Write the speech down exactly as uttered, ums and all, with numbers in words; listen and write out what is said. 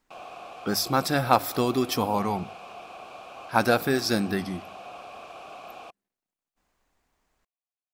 قسمت هفتاد و چهارم. هدف زندگی.